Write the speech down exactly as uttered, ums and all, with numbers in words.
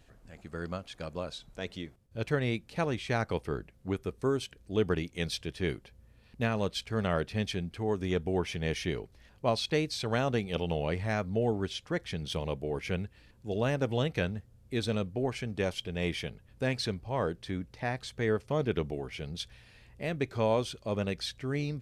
Thank you very much. God bless. Thank you. Attorney Kelly Shackelford with the First Liberty Institute. Now let's turn our attention toward the abortion issue. While states surrounding Illinois have more restrictions on abortion, the land of Lincoln is an abortion destination, thanks in part to taxpayer-funded abortions and because of an extreme